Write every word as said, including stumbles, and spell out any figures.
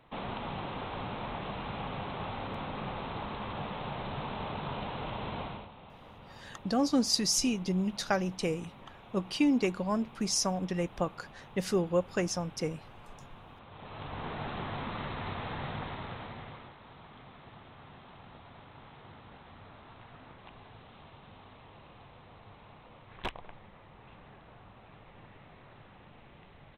Dans un souci de neutralité, aucune des grandes puissances de l'époque ne fut représentée.